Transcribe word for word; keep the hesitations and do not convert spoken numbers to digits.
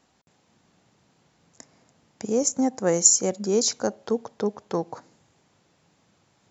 песня твое сердечко тук тук тук